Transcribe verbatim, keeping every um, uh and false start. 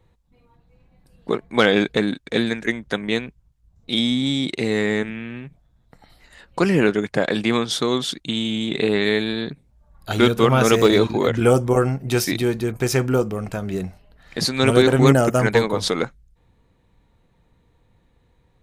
Bueno, bueno, el, el Elden Ring también. Y... em, ¿cuál es el otro que está? El Demon Souls y el Hay otro Bloodborne no más, lo he podido el jugar. Bloodborne. Yo, Sí, yo, yo empecé Bloodborne también. eso no lo No he lo he podido jugar terminado porque no tengo tampoco. consola.